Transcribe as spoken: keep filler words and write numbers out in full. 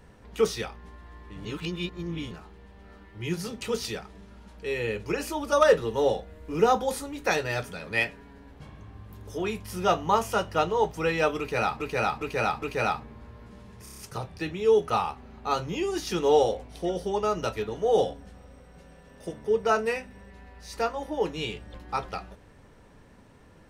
巨子や、ニューインディ・インディーナ、ミュズ・巨子や、えー、ブレス・オブ・ザ・ワイルドの裏ボスみたいなやつだよね。こいつがまさかのプレイヤブルキャラ、ルキャラ、ルキャラ、ルキャラ。使ってみようか。あ、入手の方法なんだけども、ここだね。下の方にあった。